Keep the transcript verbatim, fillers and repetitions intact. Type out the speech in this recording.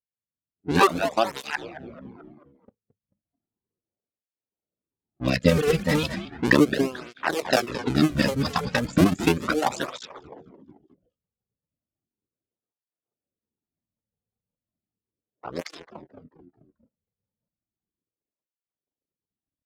لأ خالص. وهتعمل إيه تاني جنب الحاجة بتاعت جنب المطعم بتاع الفول في مجمع سيرفس.